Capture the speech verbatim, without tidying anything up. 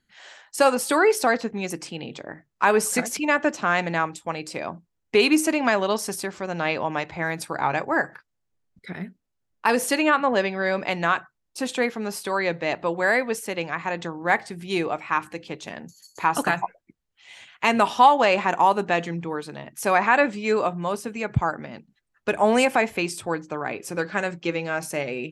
So the story starts with me as a teenager. I was sixteen okay. at the time, and now I'm twenty-two, babysitting my little sister for the night while my parents were out at work. Okay. I was sitting out in the living room, and not to stray from the story a bit, but where I was sitting, I had a direct view of half the kitchen past okay. the hallway. And the hallway had all the bedroom doors in it. So I had a view of most of the apartment, but only if I faced towards the right. So they're kind of giving us a